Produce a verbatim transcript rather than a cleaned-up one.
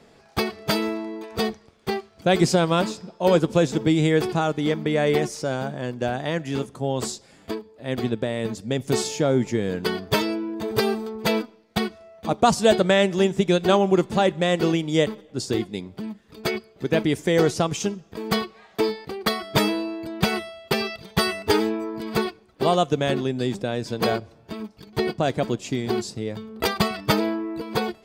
Thank you so much. Always a pleasure to be here as part of the M B A S uh, and uh, Andrew's, of course, Andrew and the band's Memphis Sojourn. I busted out the mandolin thinking that no one would have played mandolin yet this evening. Would that be a fair assumption? Well, I love the mandolin these days, and uh, we'll play a couple of tunes here.